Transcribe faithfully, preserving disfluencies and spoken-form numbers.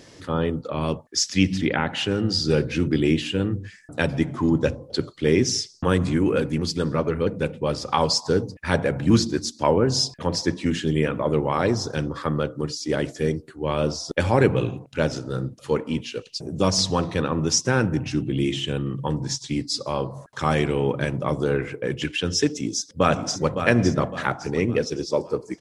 kind of street reactions, uh, jubilation at the coup that took place. Mind you, uh, the Muslim Brotherhood that was ousted had abused its powers constitutionally and otherwise, and Mohamed Morsi, I think, was a horrible president for Egypt. Thus, one can understand the jubilation on the streets of Cairo and other Egyptian cities. But what ended up happening as a result of the